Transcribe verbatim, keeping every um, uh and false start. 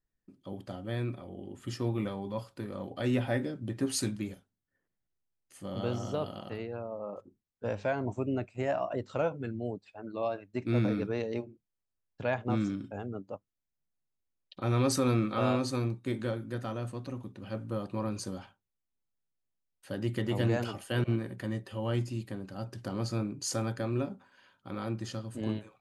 او تعبان او في شغل او ضغط او اي حاجة بتفصل بيها. ف بالظبط. هي فعلا المفروض انك هي يتخرج من المود، فاهم؟ اللي هو يديك طاقه امم ايجابيه ايه، وتريح نفسك، امم فاهم، من الضغط. انا مثلا انا ف مثلا ك- جا- جت عليا فترة كنت بحب اتمرن سباحة. فدي ك- دي طب كانت جامد. حرفيا كانت هوايتي، كانت قعدت بتاع مثلا سنة كاملة. انا عندي شغف كل امم يوم